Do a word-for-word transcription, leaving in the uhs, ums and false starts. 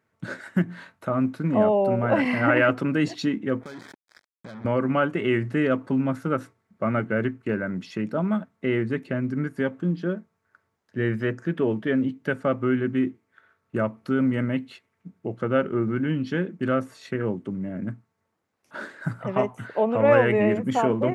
Tantuni yaptım. O! Haya yani hayatımda hiç yapa normalde evde yapılması da s bana garip gelen bir şeydi ama evde kendimiz yapınca lezzetli de oldu. Yani ilk defa böyle bir yaptığım yemek o kadar övülünce biraz şey oldum yani. Ha Evet, onuru havaya oluyor girmiş oldum. insanda.